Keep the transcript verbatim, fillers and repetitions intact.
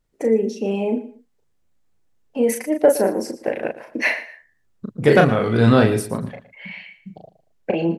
Te dije, es que me pasó algo súper raro. ¿Qué tal? No, de uno a diez, bueno.